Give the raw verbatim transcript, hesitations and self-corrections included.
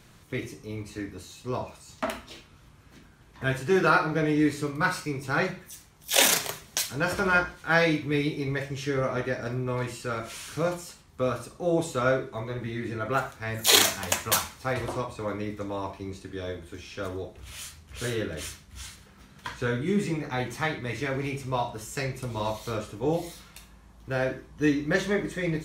fit into the slot. Now to do that, I'm going to use some masking tape, and that's going to aid me in making sure I get a nicer cut, but also I'm going to be using a black pen on a black tabletop, so I need the markings to be able to show up clearly. So using a tape measure, we need to mark the centre mark first of all. Now the measurement between the